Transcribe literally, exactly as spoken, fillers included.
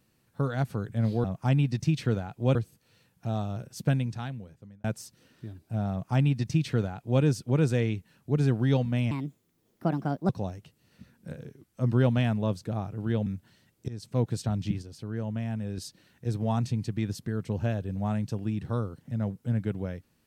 her effort and work. Uh, I need to teach her that. What worth uh, spending time with? I mean, that's. Yeah. Uh, I need to teach her that. What is what is a what is a real man, man quote unquote, look like? Uh, a real man loves God. A real man is focused on Jesus. A real man is is wanting to be the spiritual head and wanting to lead her in a in a good way.